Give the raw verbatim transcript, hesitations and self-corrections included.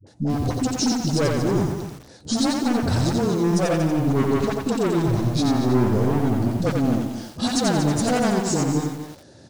뭐 협조축 기자들은 수사권을 가지고 있는 사람들에게 협조적인 방식으로 여론을 묻다니 하지 않으면 살아남을 수 없는